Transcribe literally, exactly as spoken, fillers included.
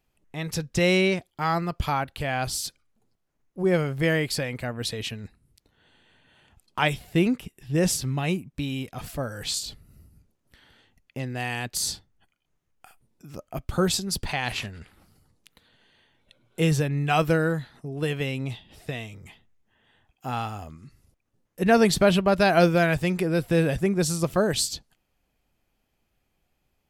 And today on the podcast, we have a very exciting conversation. I think this might be a first in that a person's passion is another living thing. Um, nothing special about that other than I think that the, I think this is the first.